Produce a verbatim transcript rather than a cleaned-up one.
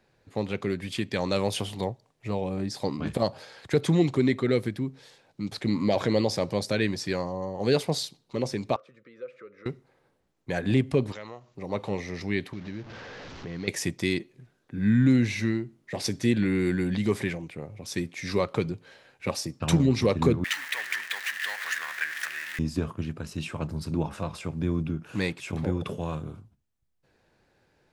Enfin, déjà, Call of Duty était en avance sur son temps. Genre, euh, il se rend... Ouais. Enfin, tu vois, tout le monde connaît Call of et tout. Parce que bah, après, maintenant, c'est un peu installé, mais c'est un... On va dire, je pense, maintenant, c'est une partie du paysage, tu vois, du jeu. Mais à l'époque, vraiment, genre moi, quand je jouais et tout au début, mais mec, c'était le jeu. Genre, c'était le, le League of Legends, tu vois. Genre, c'est, tu joues à code. Genre, c'est tout le monde joue à code. Tout le temps, tout le temps, tout le temps. Enfin, je me rappelle putain, les... les heures que j'ai passées sur Advanced Warfare, sur B O deux, mec, sur B O trois. Euh...